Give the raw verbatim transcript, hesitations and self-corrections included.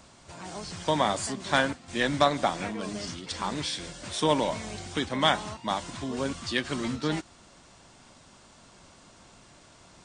托马斯·潘，联邦党人文集常识，梭罗、惠特曼、马克·吐温、杰克·伦敦。